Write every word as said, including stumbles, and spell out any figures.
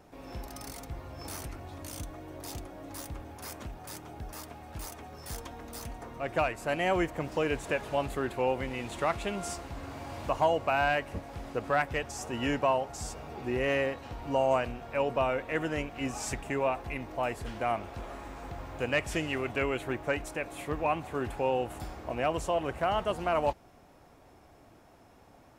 Okay, so now we've completed steps one through twelve in the instructions. The whole bag, the brackets, the U-bolts, the air line, elbow, everything is secure, in place and done. The next thing you would do is repeat steps one through twelve on the other side of the car. It doesn't matter what